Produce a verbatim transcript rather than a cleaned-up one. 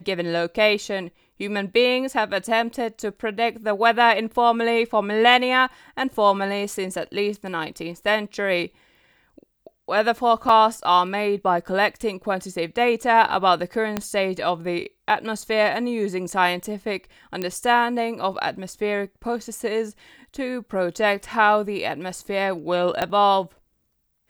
given location, human beings have attempted to predict the weather informally for millennia and formally since at least the nineteenth century. Weather forecasts are made by collecting quantitative data about the current state of the atmosphere and using scientific understanding of atmospheric processes to project how the atmosphere will evolve.